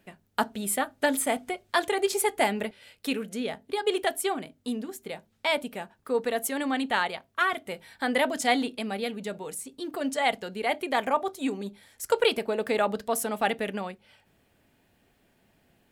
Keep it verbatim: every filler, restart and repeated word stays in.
A Pisa dal sette al tredici settembre. Chirurgia, riabilitazione, industria, etica, cooperazione umanitaria, arte. Andrea Bocelli e Maria Luigia Borsi in concerto diretti dal robot Yumi. Scoprite quello che i robot possono fare per noi.